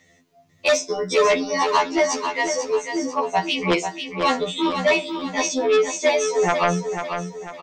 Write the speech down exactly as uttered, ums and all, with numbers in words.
Esto llevaría a clasificaciones incompatibles cuando sus delimitaciones se solapan.